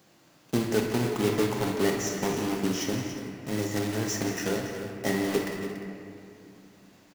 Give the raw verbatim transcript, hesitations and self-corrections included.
Interpol Global Complex for Innovation and the Zembla Centre, and Lic.